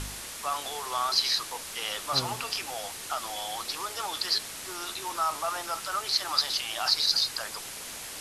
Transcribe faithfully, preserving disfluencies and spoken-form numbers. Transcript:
ワンゴールワンアシスト取って、まあ、その時も、うん、あの自分でも打てるような場面だったのに瀬沼選手にアシストしたりとか